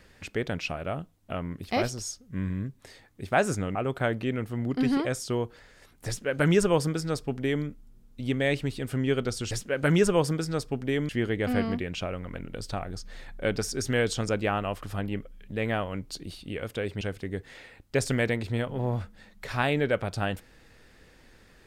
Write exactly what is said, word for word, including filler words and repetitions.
später Entscheider. Ähm, ich Echt? weiß es, mh, ich weiß es noch. Lokal gehen und vermutlich mhm. erst so. Das, bei mir ist aber auch so ein bisschen das Problem, je mehr ich mich informiere, desto das, bei mir ist aber auch so ein bisschen das Problem, schwieriger mhm. fällt mir die Entscheidung am Ende des Tages. Äh, das ist mir jetzt schon seit Jahren aufgefallen, je länger und ich, je öfter ich mich beschäftige, desto mehr denke ich mir, oh, keine der Parteien.